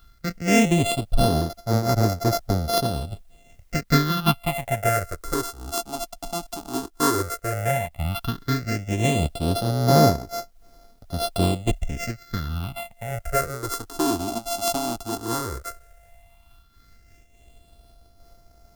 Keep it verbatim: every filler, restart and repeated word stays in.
It may be supposed from what has just been said that the really difficult purpose is constantly urged the Americans to irregularities and laws, disturb the peace of things, and threaten the security of society at large.